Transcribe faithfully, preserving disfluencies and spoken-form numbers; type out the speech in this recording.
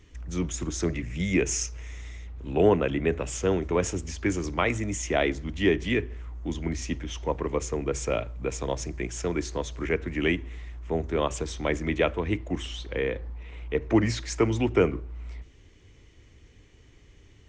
desobstrução de vias, lona, alimentação. Então essas despesas mais iniciais do dia a dia, os municípios, com a aprovação dessa, dessa nossa intenção, desse nosso projeto de lei, vão ter um acesso mais imediato a recursos. É, é por isso que estamos lutando.